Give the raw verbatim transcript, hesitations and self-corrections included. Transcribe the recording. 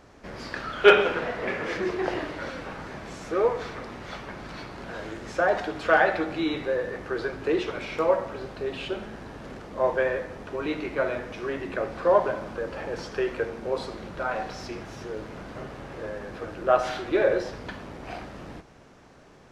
So I decided to try to give a, a presentation, a short presentation of a political and juridical problem that has taken most of the time since uh, uh, for the last two years.